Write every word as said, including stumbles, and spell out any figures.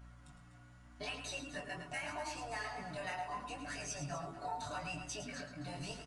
L'équipe perd en finale de la Coupe du Président contre les Tigres de Victoria.